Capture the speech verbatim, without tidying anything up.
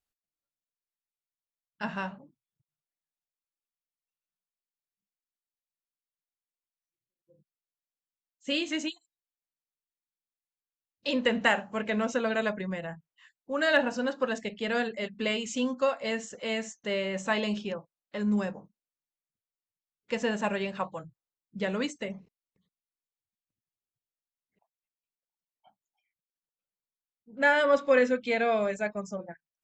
Ajá. Sí, sí, sí. Intentar, porque no se logra la primera. Una de las razones por las que quiero el, el Play cinco es este Silent Hill, el nuevo, que se desarrolla en Japón. ¿Ya lo viste? Nada más por eso quiero esa consola.